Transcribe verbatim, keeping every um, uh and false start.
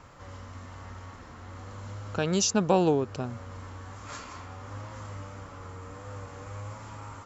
конечно болото